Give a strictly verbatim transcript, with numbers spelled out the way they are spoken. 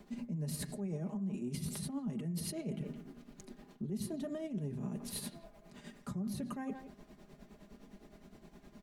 in the square on the east side and said, "Listen to me, Levites. Consecrate